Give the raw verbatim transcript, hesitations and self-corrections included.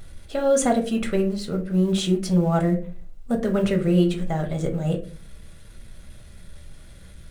He always had a few twigs or green shoots in water, let the winter rage without as it might.